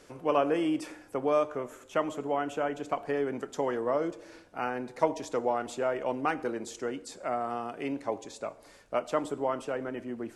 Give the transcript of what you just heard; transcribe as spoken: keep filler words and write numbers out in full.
Well, I lead the work of Chelmsford Y M C A just up here in Victoria Road and Colchester Y M C A on Magdalen Street uh, in Colchester. Uh, Chelmsford Y M C A, many of you will be